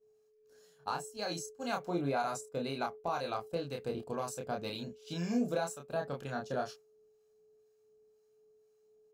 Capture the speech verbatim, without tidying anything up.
Asia îi spune apoi lui Aras că Leila pare la fel de periculoasă ca Derin și nu vrea să treacă prin același